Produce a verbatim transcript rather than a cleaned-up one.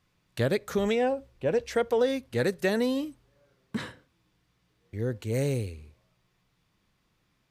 Get it, Cumia? Get it, Tripoli? Get it, Denny? You're gay.